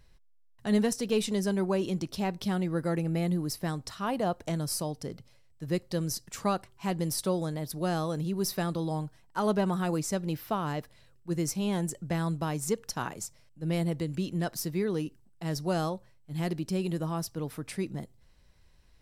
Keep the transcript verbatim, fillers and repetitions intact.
An investigation is underway in DeKalb County regarding a man who was found tied up and assaulted. The victim's truck had been stolen as well, and he was found along Alabama Highway seventy-five with his hands bound by zip ties. The man had been beaten up severely as well and had to be taken to the hospital for treatment.